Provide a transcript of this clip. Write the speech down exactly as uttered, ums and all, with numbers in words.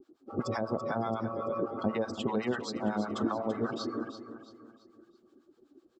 It has, uh, I guess, two layers, uh, two non layers.